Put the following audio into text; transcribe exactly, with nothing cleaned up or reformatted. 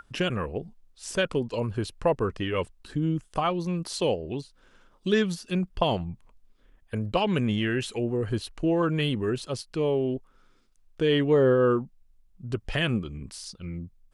general, settled on his property of two thousand souls, lives in pomp, and domineers over his poor neighbors as though they were dependents and